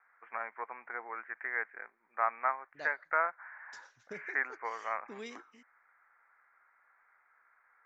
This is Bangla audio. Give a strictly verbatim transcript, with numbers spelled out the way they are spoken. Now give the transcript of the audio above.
না, আমি প্রথম থেকে বলছি, ঠিক আছে? রান্না হচ্ছে দেখ একটা শিল্প। রা- তুই